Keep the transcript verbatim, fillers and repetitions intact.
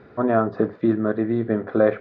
Ogni anno il film rivive in flashback